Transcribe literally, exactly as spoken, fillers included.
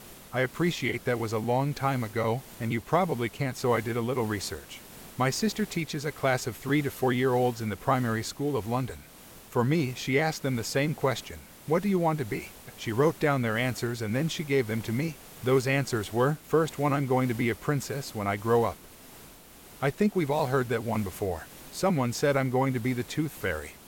I appreciate that was a long time ago, and you probably can't, so I did a little research. My sister teaches a class of three to four-year-olds in the primary school of London. For me, she asked them the same question. What do you want to be? She wrote down their answers and then she gave them to me. Those answers were, first one, I'm going to be a princess when I grow up. I think we've all heard that one before. Someone said I'm going to be the Tooth Fairy.